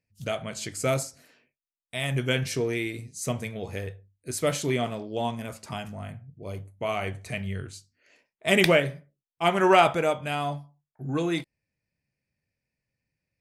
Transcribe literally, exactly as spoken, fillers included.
that much success, and eventually something will hit, especially on a long enough timeline, like five, ten years. Anyway, I'm going to wrap it up now. Really